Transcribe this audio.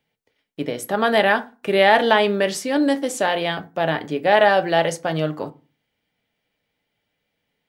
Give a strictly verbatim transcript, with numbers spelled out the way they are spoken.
Y de esta manera, crear la inmersión necesaria para llegar a hablar español con